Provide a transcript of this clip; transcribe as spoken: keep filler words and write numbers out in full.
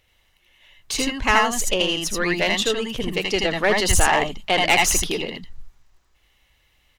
Two palace aides were eventually convicted of regicide and executed.